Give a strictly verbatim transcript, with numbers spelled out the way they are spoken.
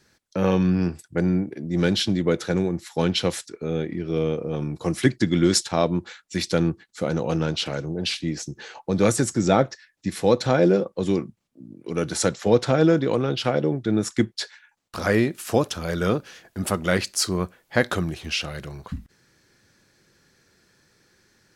ähm, wenn die Menschen, die bei Trennung und Freundschaft äh, ihre ähm, Konflikte gelöst haben, sich dann für eine Online-Scheidung entschließen. Und du hast jetzt gesagt, die Vorteile, also oder das hat Vorteile, die Online-Scheidung, denn es gibt drei Vorteile im Vergleich zur herkömmlichen Scheidung.